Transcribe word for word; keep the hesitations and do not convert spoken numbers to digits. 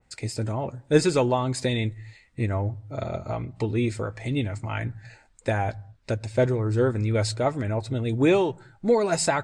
this case, the dollar. This is a long-standing, you know, uh, um, belief or opinion of mine that that the Federal Reserve and the U S government ultimately will more or less sacrifice